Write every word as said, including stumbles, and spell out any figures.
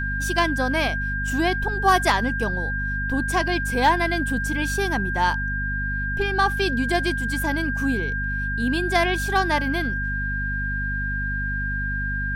시간 전에 주에 통보하지 않을 경우 도착을 제한하는 조치를 시행합니다. 필 머피 뉴저지 주지사는 구 일 이민자를 실어 나르는